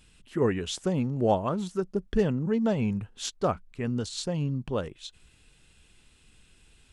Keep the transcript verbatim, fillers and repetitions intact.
Curious thing was that the pin remained stuck in the same place.